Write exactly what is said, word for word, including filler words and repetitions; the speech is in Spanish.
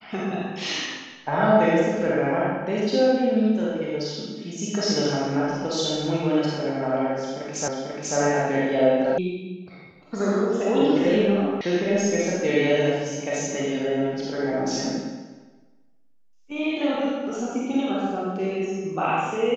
Ah, ¿te gusta programar? De hecho, hay un mito de que los físicos y los matemáticos son muy buenos programadores porque saben la teoría detrás. Y Segu- según yo sí, ¿no? ¿tú crees que esa teoría de la física sí te ayuda en lo que es programación? Sí, la verdad, o sea, sí tiene bastantes bases.